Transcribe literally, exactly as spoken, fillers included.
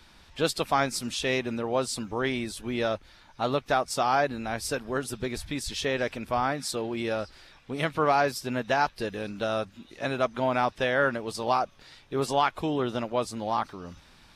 just to find some shade, and there was some breeze. We uh, I looked outside, and I said, where's the biggest piece of shade I can find? So we uh, we improvised and adapted, and uh, ended up going out there, and it was a lot it was a lot cooler than it was in the locker room.